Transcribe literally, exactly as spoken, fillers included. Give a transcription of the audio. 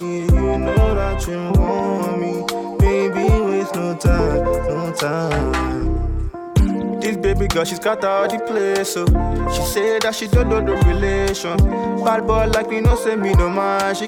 You know that you want me, baby, waste no time, no time. This baby girl, she's got all the place, so she say that she don't know the relation. Bad boy like me, no say me no man. She